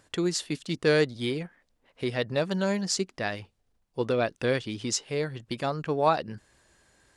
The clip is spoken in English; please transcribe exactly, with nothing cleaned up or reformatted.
To his fifty-third year, he had never known a sick day, although at thirty his hair had begun to whiten.